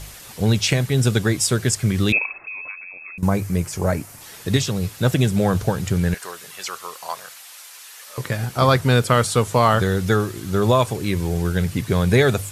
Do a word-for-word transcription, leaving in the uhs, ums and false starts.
Only champions of the Great Circus can be lead. Might makes right. Additionally, nothing is more important to a Minotaur than his or her honor. Okay, I like Minotaurs so far. They're they're they're lawful evil. We're going to keep going. They are the